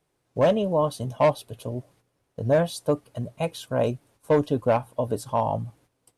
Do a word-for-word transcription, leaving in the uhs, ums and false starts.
When he was in hospital, the nurse took an X-ray photograph of his arm.